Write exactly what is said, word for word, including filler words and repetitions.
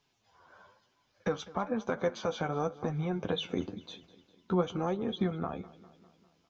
Els pares d'aquest sacerdot tenien tres fills: dues noies i un noi.